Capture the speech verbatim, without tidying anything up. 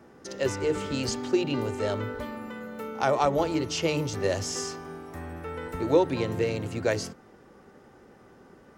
As if he's pleading with them, I, I want you to change this. It will be in vain if you guys